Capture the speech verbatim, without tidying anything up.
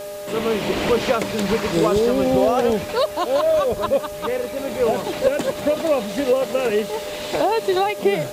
Koşarsın gidip başlamış doğru. That's proper of you like that. Oh, do you like it?